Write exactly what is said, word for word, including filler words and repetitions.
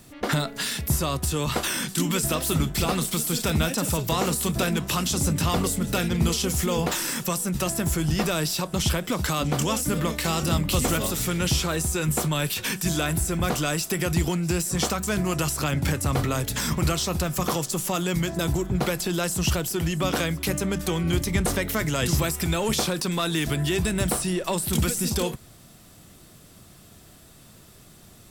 Zato, du bist absolut planlos, bist durch dein Alter verwahrlost und deine Punches sind harmlos mit deinem Nuschelflow. Was sind das denn für Lieder? Ich hab noch Schreibblockaden, du hast ne Blockade am Kiefer. Was rappst du für ne Scheiße ins Mic? Die Lines immer gleich, Digga, die Runde ist nicht stark, wenn nur das Reimpattern bleibt. Und anstatt einfach raufzufallen mit ner guten Battle-Leistung, schreibst du lieber Reimkette mit unnötigen Zweckvergleich. Du weißt genau, ich schalte mal Leben jeden M C aus, du, du bist nicht dope.